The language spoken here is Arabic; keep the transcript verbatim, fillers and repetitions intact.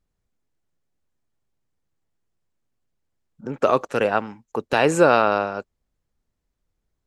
انت اكتر يا عم، كنت عايز